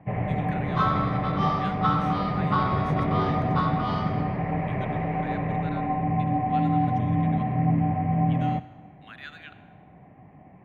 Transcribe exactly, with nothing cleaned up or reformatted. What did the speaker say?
നിങ്ങൾക്കറിയാമോ, ഞാൻ വർഷങ്ങളായി വിശ്വസ്തനായ കസ്റ്റമറാണ്. എന്നിട്ടും പേപ്പർ തരാൻ എനിക്ക് പലതവണ ചോദിക്കേണ്ടി വന്നു. ഇത് മര്യാദകേടാണ്.